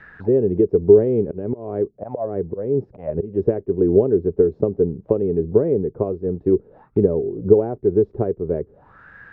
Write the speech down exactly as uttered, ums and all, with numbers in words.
in and he gets a brain, an M R I, M R I brain scan, and he just actively wonders if there's something funny in his brain that caused him to, you know, go after this type of act.